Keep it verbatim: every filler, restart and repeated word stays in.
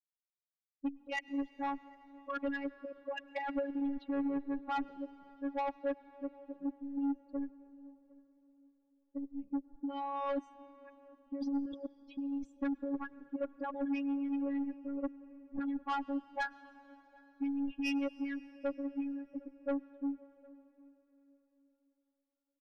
We can't stop organizing whatever the interior is possible with all sorts of things. Close. Here's a little teeny simple one to feel double hanging anywhere in your foot. On your bottom strap. And you hang it down, double hanger to the throat.